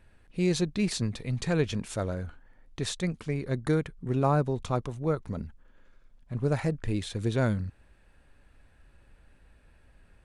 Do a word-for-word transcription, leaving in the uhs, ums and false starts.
He is a decent, intelligent fellow, distinctly a good, reliable type of workman, and with a headpiece of his own.